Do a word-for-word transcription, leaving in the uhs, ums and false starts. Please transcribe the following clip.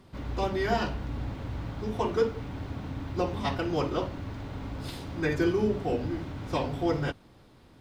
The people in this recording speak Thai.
ตอนนี้ทุกคนก็ลำบากกันหมดแล้วไหนจะลูกผมสองคนน่ะ